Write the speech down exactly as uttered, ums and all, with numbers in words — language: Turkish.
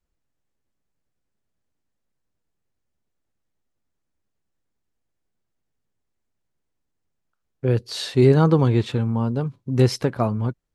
Evet, yeni adıma geçelim madem. Destek almak.